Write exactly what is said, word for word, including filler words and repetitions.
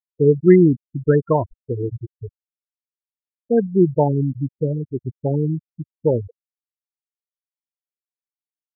They agreed to break off the relationship. Every bond, he said, is a bond to soul.